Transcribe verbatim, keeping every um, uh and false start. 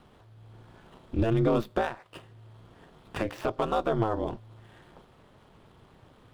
And then he goes back, picks up another marble.